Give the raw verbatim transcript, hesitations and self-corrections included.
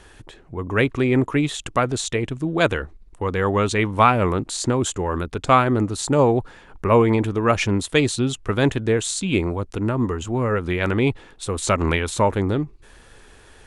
were greatly increased by the state of the weather, for there was a violent snowstorm at the time, and the snow, blowing into the Russians' faces, prevented their seeing what the numbers were of the enemy so suddenly assaulting them.